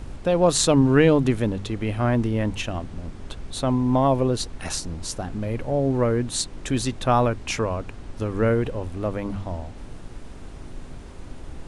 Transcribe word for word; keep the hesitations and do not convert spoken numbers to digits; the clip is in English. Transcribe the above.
There was some real divinity behind the enchantment, some marvelous essence that made all roads Tusitala trod, the road of loving heart.